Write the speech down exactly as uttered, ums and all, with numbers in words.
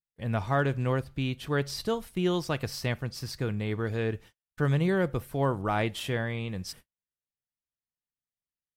in the heart of North Beach, where it still feels like a San Francisco neighborhood from an era before ride-sharing and